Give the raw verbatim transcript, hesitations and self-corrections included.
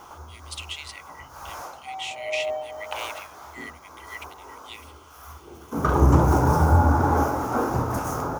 Dear Mister Cheeseacre, I'm quite sure she never gave you a word of encouragement in her life.